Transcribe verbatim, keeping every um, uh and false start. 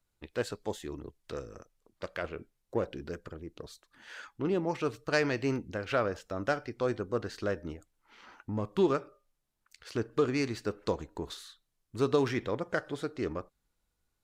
И те са по-силни от, да кажем, което и да е правителство. Но ние може да правим един държавен стандарт и той да бъде следния. Матура след първи или след втори курс. Задължителна, както са тия матура.